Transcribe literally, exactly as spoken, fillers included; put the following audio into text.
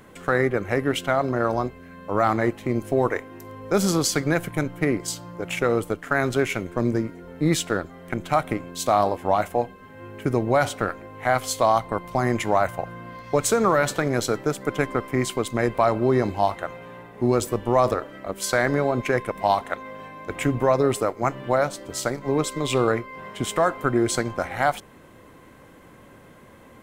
trade in Hagerstown, Maryland around eighteen forty. This is a significant piece that shows the transition from the Eastern Kentucky style of rifle to the Western half-stock or plains rifle. What's interesting is that this particular piece was made by William Hawken, who was the brother of Samuel and Jacob Hawken, the two brothers that went west to Saint Louis, Missouri to start producing the half